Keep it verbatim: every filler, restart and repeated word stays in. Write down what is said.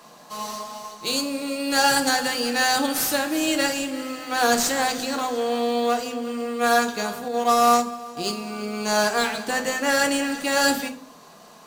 إنا هديناه السبيل إما شاكرا وإما كفورا إنا أعتدنا للكافرين